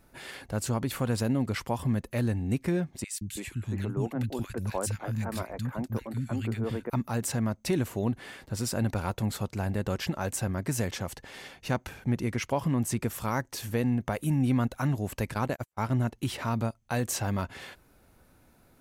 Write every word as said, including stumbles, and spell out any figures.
Dazu habe ich vor der Sendung gesprochen mit Ellen Nickel. Sie ist Psychologin und betreut, und betreut Alzheimer-Erkrankte und Angehörige am Alzheimer-Telefon. Das ist eine Beratungshotline der Deutschen Alzheimer-Gesellschaft. Ich habe mit ihr gesprochen und sie gefragt, wenn bei Ihnen jemand anruft, der gerade erfahren hat, ich habe Alzheimer.